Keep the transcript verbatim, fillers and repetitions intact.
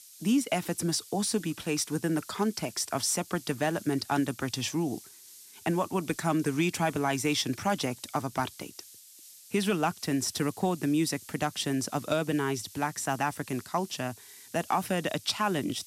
these efforts must also be placed within the context of separate development under British rule, and what would become the retribalization project of apartheid. His reluctance to record the music productions of urbanized black South African culture that offered a challenge